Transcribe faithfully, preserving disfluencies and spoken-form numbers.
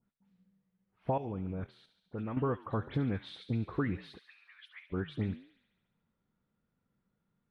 Following this, the number of cartoonists increased in newspapers in